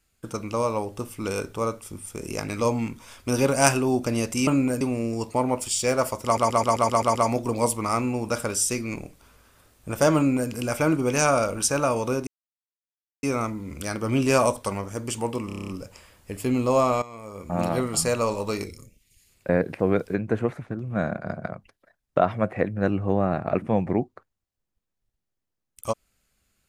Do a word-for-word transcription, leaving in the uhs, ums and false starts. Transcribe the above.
اللي هو لو طفل اتولد في في- يعني اللي هو م- من غير اهله وكان يتيم واتمرمط في الشارع فطلع طلع طلع طلع طلع طلع مجرم غصب عنه ودخل السجن و... انا فاهم ان الافلام اللي بيبقى ليها رسالة او قضية دي انا يعني بميل ليها اكتر، ما بحبش برضو ال- الفيلم اللي هو من غير آه. رسالة ولا قضية. آه، طب انت شفت فيلم آه، بتاع احمد حلمي ده اللي هو الف مبروك؟